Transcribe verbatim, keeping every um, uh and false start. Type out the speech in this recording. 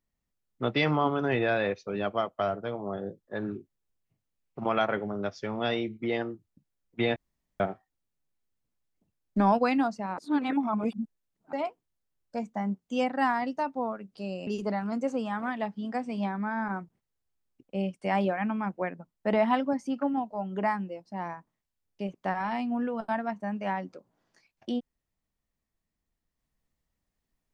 No tienes más o menos idea de eso, ya para darte como el, el- como la recomendación ahí bien, bien. No, bueno, o sea, sonemos a muy que está en tierra alta porque literalmente se llama, la finca se llama, este, ay, ahora no me acuerdo, pero es algo así como con grande, o sea, que está en un lugar bastante alto. Y